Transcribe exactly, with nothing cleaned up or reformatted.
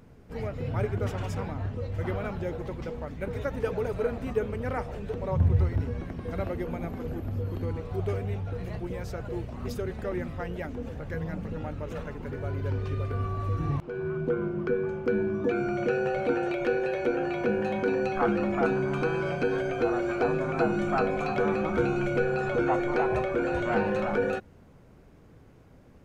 Mari kita sama-sama bagaimana menjaga Kuto ke depan, dan kita tidak boleh berhenti dan menyerah untuk merawat Kuto ini, karena bagaimanapun Kuto ini Kuto ini mempunyai satu historical yang panjang terkait dengan perkembangan pariwisata kita di Bali dan di Baduy.